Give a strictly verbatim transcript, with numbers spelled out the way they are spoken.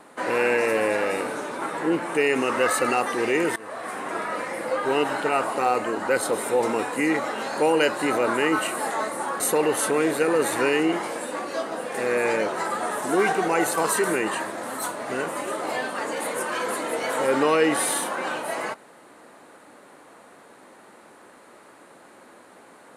é, um tema dessa natureza, quando tratado dessa forma aqui, coletivamente, soluções elas vêm é, muito mais facilmente, né? É, nós